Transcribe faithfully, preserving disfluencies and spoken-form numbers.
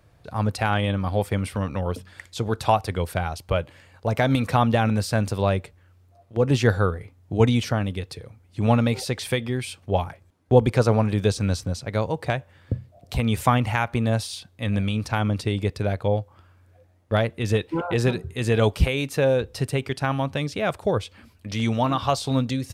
I'm Italian and my whole family's from up north, so we're taught to go fast. But like, I mean, calm down in the sense of like, what is your hurry? What are you trying to get to? You want to make six figures? Why? Well, because I want to do this and this and this. I go, okay. Can you find happiness in the meantime until you get to that goal? Right? Is it is it is it okay to to take your time on things? Yeah, of course. Do you want to hustle and do